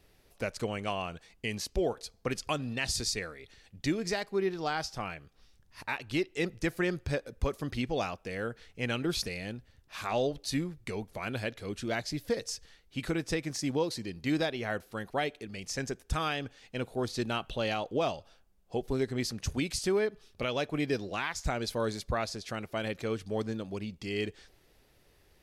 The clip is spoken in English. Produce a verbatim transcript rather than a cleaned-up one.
that's going on in sports, but it's unnecessary. Do exactly what he did last time. Get different input from people out there and understand how to go find a head coach who actually fits. He could have taken Steve Wilkes. He didn't do that. He hired Frank Reich. It made sense at the time and, of course, did not play out well. Hopefully there can be some tweaks to it, but I like what he did last time as far as his process trying to find a head coach more than what he did